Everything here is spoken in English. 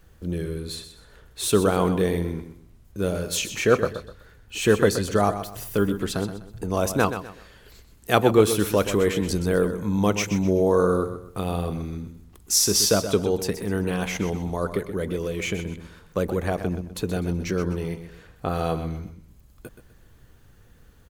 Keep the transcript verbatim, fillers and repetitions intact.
news surrounding the share price. Share price has dropped thirty percent in the last. Now, Apple goes through fluctuations, and they're much more um, susceptible to international market regulation, like what happened to them in Germany. Um,